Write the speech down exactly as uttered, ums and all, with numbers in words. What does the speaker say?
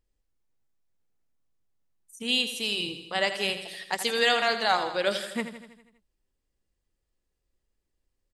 Sí, sí, para que así me hubiera ahorrado el trabajo, pero